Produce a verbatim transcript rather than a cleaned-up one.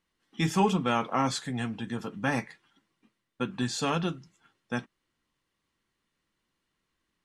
He thought about asking him to give it back, but decided that